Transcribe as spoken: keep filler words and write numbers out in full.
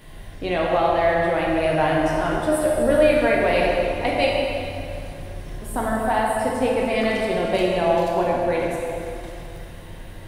you know, while they're enjoying the event. Um, just really a great way. I think Summerfest, to take advantage, you know, they know what a great